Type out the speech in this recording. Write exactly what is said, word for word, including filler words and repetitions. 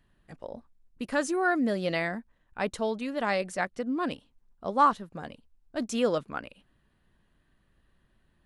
Because you are a millionaire, I told you that I exacted money. A lot of money. A deal of money.